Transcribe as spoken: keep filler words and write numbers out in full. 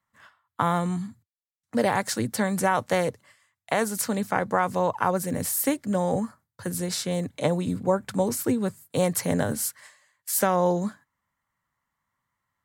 Um, but it actually turns out that as a twenty-five Bravo, I was in a signal position and we worked mostly with antennas. So